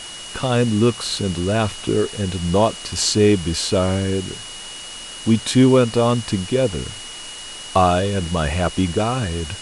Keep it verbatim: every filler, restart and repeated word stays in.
kind looks and laughter, and naught to say beside. We two went on together, I and my happy guide.